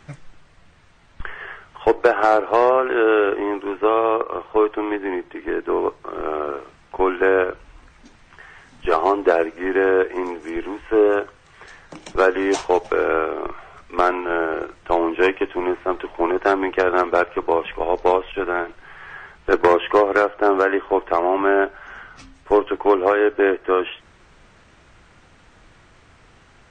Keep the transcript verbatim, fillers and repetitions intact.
خب به هر حال این روزا خودتون میدونید دیگه دو کل جهان درگیر این ویروسه، ولی خب من تا اونجایی که تونستم تو خونه تمرین کردم، بعد که باشگاه ها باز شدن به باشگاه رفتم، ولی خب تمام پروتکل های بهداشت